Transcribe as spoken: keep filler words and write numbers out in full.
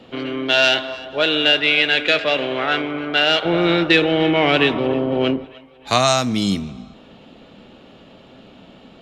والذين كفروا عما أنذروا معرضون. حامیم.